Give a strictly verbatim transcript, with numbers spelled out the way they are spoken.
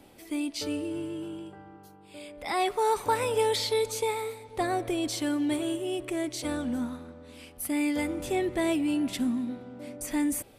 飞机带我环游世界，到地球每一个角落，在蓝天白云中穿梭。